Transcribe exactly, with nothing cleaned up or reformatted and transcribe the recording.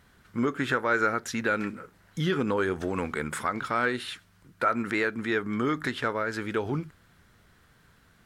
Möglicherweise hat sie dann ihre neue Wohnung in Frankreich. Dann werden wir möglicherweise wieder Hund.